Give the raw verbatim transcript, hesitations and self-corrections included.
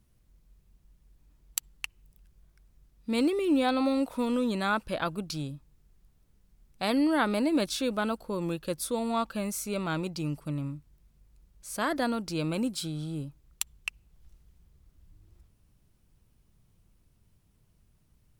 Me ne me nuanom nkron no nyinaa pɛ agodie. Ɛnra me ne m'akyiri ba no kɔɔ mmirikatuo ho akansie ma me di nkonim. Saa da no de m'ani gye yie.